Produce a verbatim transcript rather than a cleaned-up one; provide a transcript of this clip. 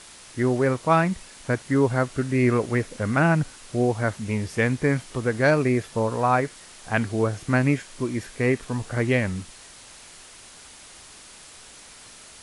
you will find that you have to deal with a man who has been sentenced to the galleys for life and who has managed to escape from Cayenne.